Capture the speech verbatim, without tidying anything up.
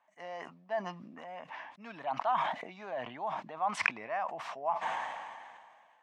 Denne nullrenta gjør jo det vanskeligere å få